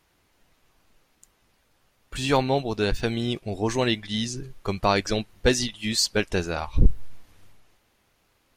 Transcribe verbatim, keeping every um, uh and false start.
Plusieurs membres de la famille ont rejoint l'Église, comme par exemple Basilius Balthazar.